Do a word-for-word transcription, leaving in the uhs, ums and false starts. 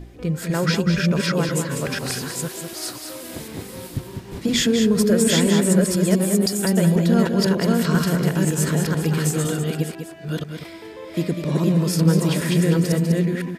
den flauschigen Stoff eines Haferschosses. Wie schön musste es sein, wenn es jetzt eine Mutter oder ein Vater der alles Hand entwickeln würde. Wie geborgen musste man sich fühlen, wenn